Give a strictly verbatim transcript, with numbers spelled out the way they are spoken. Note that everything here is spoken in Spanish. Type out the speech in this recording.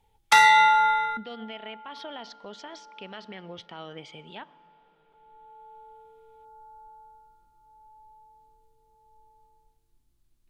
donde repaso las cosas que más me han gustado de ese día.